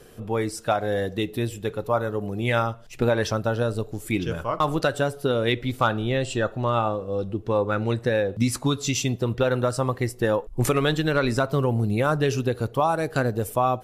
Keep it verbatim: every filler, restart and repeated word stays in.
boys care dăituiesc judecătoare în România și pe care le șantajează cu filme. Am avut această epifanie și acum, după mai multe discuții și întâmplări, îmi dau seama că este un fenomen generalizat în România de judecătoare care de fapt